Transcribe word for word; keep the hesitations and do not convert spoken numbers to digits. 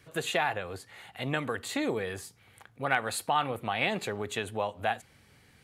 the shadows. And number two is when I respond with my answer, which is, well, that's